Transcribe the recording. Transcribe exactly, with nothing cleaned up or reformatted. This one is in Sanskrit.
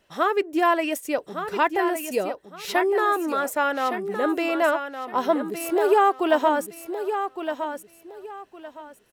महाविद्यालयस्य उद्घाटनस्य षण्णां मासानां विलम्बेन अहं विस्मयाकुलः अस्मि।